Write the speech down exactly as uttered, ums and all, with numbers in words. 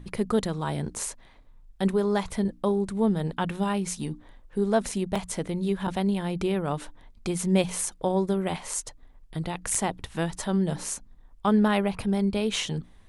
Make a good alliance, and will let an old woman advise you, who loves you better than you have any idea of. Dismiss all the rest, and accept Vertumnus, on my recommendation.